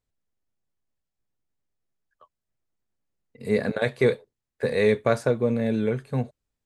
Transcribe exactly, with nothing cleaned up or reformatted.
Eh, no es que eh, pasa con el LOL, que es un